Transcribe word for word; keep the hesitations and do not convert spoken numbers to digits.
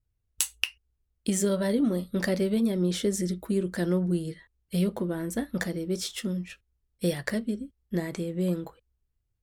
Izooba rimwe nkareeba enyamiishwa ezirikwiruka n'obwira. Ey'okubanza nkareeba ekicuncu, eya kabiri naareeba engwe.